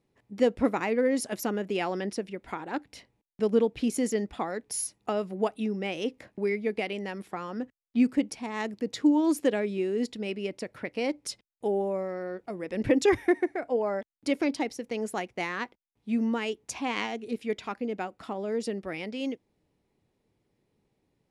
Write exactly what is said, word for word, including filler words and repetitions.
the providers of some of the elements of your product, the little pieces and parts of what you make, where you're getting them from. You could tag the tools that are used. Maybe it's a Cricut or a ribbon printer or different types of things like that. You might tag, if you're talking about colors and branding,